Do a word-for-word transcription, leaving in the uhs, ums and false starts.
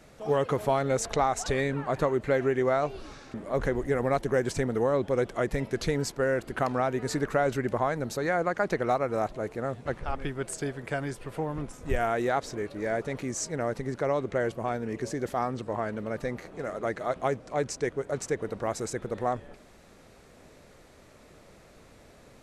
World Cup finalists, class team. I thought we played really well. Okay, you know, we're not the greatest team in the world, but I, I think the team spirit, the camaraderie, you can see the crowds really behind them. So yeah, like I take a lot out of that. Like you know, like happy with Stephen Kenny's performance. Yeah, yeah, absolutely. Yeah, I think he's, you know, I think he's got all the players behind him. You can see the fans are behind him, and I think, you know, like I, I'd, I'd stick with, I'd stick with the process, stick with the plan.